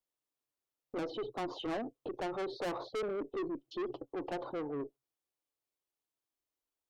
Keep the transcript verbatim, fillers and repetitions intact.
La suspension est un ressort semi-elliptique aux quatre roues.